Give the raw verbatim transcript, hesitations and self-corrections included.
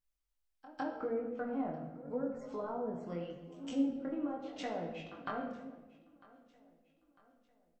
Upgrade for him. Works flawlessly. Team pretty much charged. I